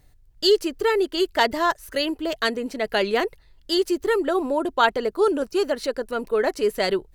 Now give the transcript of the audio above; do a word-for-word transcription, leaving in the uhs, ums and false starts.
ఈ చిత్రానికి కథ, స్క్రీన్ప్లే అందించిన కళ్యాణ్, ఈ చిత్రంలో మూడు పాటలకు నృత్య దర్శకత్వం కూడా చేశారు.